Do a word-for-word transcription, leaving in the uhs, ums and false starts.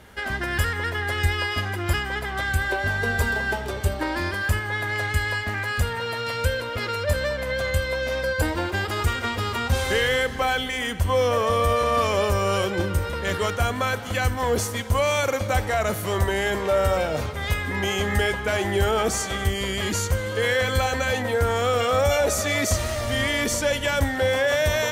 Είπα λοιπόν, έχω τα μάτια μου στην πόρτα καρφωμένα, μη μετανιώσεις, έλα να νιώσεις, είσαι για μένα.